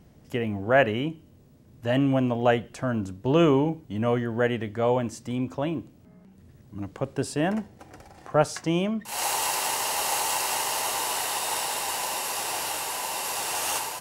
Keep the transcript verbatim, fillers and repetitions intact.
getting ready. Then when the light turns blue, you know you're ready to go and steam clean. I'm going to put this in, press steam.